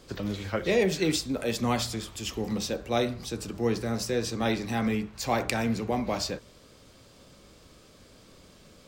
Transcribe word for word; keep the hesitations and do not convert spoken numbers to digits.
They've done as we hoped. Yeah, it was, it was, it's nice to, to score from a set play. I said to the boys downstairs, it's amazing how many tight games are won by set.